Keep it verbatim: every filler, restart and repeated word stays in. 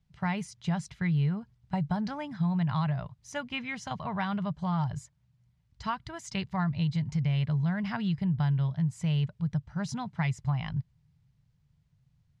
Priced just for you by bundling home and auto, so give yourself a round of applause. Talk to a State Farm agent today to learn how you can bundle and save with the Personal Price Plan.